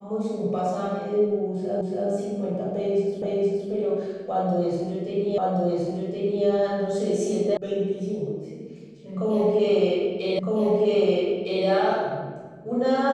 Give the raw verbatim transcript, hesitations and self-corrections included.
un pasaje de bus a, a cincuenta pesos, pesos, pero cuando eso yo tenía, cuando eso yo tenía, no sé, siete, veinticinco, ¿sí? Como Entiendo, que era, como entiendo. que era una